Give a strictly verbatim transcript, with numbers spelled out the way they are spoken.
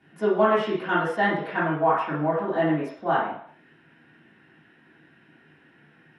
So why does she condescend to come and watch her mortal enemies play?